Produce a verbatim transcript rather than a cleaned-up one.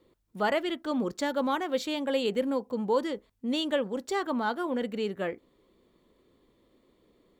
வரவிருக்கும் உற்சாகமான விஷயங்களை எதிர்நோக்கும்போது நீங்கள் உற்சாகமாக உணர்கிறீர்கள்.